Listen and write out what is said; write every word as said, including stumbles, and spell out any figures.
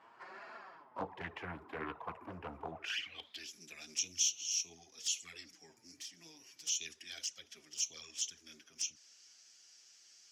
update their, their equipment and boats, updating their engines. So it's very important, you know, the safety aspect of it as well, taken into consideration.